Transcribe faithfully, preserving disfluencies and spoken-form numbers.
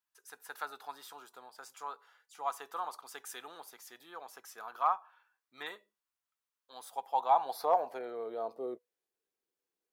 cette, cette phase de transition, justement. Ça, c'est toujours, c'est toujours assez étonnant parce qu'on sait que c'est long, on sait que c'est dur, on sait que c'est ingrat, mais on se reprogramme, on sort, on fait euh, un peu